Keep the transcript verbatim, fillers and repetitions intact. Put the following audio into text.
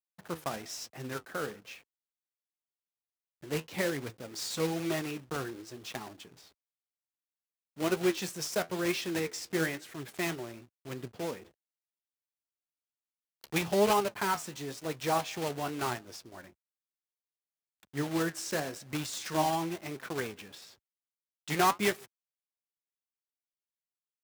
sacrifice and their courage. And they carry with them so many burdens and challenges, one of which is the separation they experience from family when deployed. We hold on to passages like Joshua one nine this morning. Your word says, be strong and courageous. Do not be afraid.